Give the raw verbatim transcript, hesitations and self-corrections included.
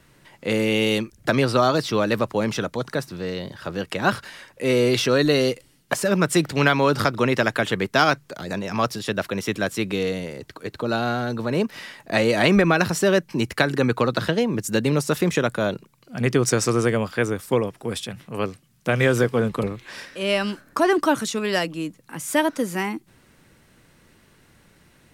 תמיר זוארץ, שהוא הלב הפועם של הפודקאסט וחבר כאח, שואל, הסרט מציג תמונה מאוד חדגונית על הקהל של בית"ר, אני אמרתי שדווקא ניסית להציג את, את כל הגוונים, האם במהלך הסרט נתקלת גם בקולות אחרים, בצדדים נוספים של הקהל? אני הייתי רוצה לעשות את זה גם אחרי זה, follow-up question, אבל תעני על זה קודם כל. קודם כל חשוב לי להגיד, הסרט הזה,